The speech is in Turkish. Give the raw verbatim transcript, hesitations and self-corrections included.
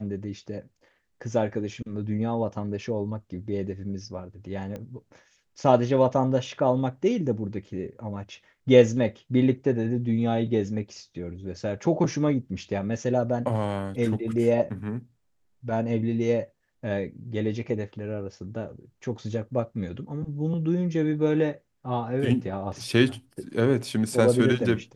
dedi işte kız arkadaşımla dünya vatandaşı olmak gibi bir hedefimiz var dedi. Yani bu, sadece vatandaşlık almak değil de buradaki amaç gezmek. Birlikte dedi dünyayı gezmek istiyoruz vesaire. Çok hoşuma gitmişti. Yani mesela ben Aa, çok evliliğe Hı hı. ben evliliğe e, gelecek hedefleri arasında çok sıcak bakmıyordum. Ama bunu duyunca bir böyle aa evet Dün- ya Şey aslında evet, şimdi sen olabilir söyleyince demiştim.